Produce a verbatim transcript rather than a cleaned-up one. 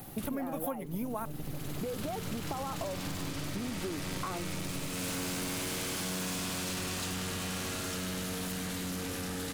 ทำไมมันเป็นคนอย่างนี้วะ They get the power of music and